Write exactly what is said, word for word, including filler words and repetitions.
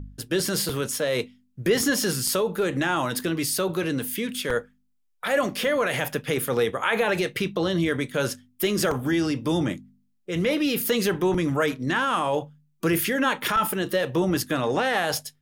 businesses would say, business is so good now and it's going to be so good in the future. I don't care what I have to pay for labor. I got to get people in here because things are really booming. And maybe if things are booming right now, but if you're not confident that boom is going to last,